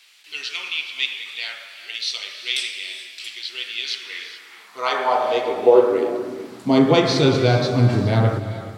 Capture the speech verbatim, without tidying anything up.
There's no need to make McNabb Rayside great again, because it already is great. But I want to make it more great. My wife says that's ungrammatical.